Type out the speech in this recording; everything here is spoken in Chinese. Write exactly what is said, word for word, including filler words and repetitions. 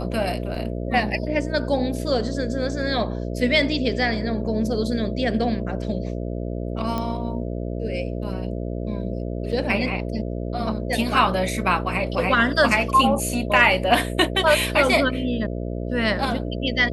对对，对，而且它现在公厕就是真的是那种随便地铁站里那种公厕都是那种电动马桶。哦，对，对，嗯，我觉得反正还还好嗯，挺好的是吧？我还我还玩的超我还挺期待的，而且可以。对，我觉得嗯。你可以在